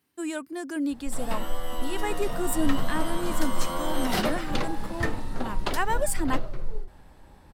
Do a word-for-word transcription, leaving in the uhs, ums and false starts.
New York नोगोरनि गेजेराव बेबायदि गोजोन आरो निजोमथिखौ मोन्नो हागोनखौ माब्लाबाबो सानाखै।